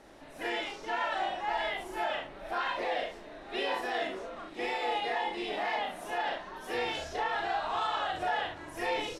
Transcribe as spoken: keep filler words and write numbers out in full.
Sichere Grenze, fackelt, wir sind gegen die Hetze. Sichere Orte, sichere